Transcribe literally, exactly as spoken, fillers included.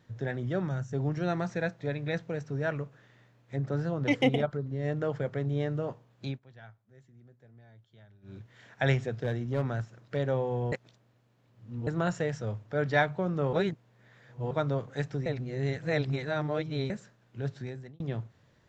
estudiar idiomas. Según yo nada más era estudiar inglés por estudiarlo. Entonces donde fui aprendiendo, fui aprendiendo y pues ya decidí meterme aquí al, a la licenciatura de idiomas. Pero es más eso. Pero ya cuando, oye, cuando estudié el inglés, el inglés, lo estudié desde niño.